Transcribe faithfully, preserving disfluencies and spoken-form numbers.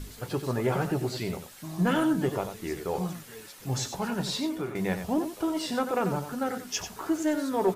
ちょっとね、やめてほしいの。なんでかっていうと、もうこれはね、シンプルにね、本当に品プラなくなる直前のろ